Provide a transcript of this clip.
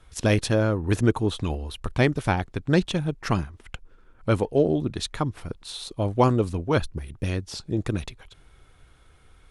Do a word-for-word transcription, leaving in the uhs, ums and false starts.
Its later rhythmical snores proclaimed the fact that nature had triumphed over all the discomforts of one of the worst-made beds in Connecticut.